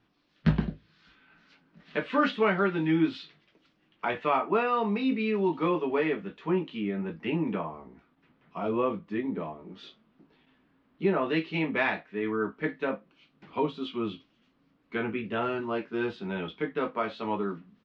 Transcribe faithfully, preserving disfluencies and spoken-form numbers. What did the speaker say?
At first, when I heard the news, I thought, well, maybe it will go the way of the Twinkie and the Ding Dong. I love Ding Dongs. You know, they came back. They were picked up. Hostess was going to be done like this, and then it was picked up by some other